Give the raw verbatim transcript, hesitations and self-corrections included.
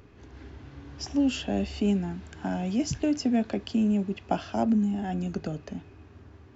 слушай афина а есть ли у тебя какие нибудь похабные анекдоты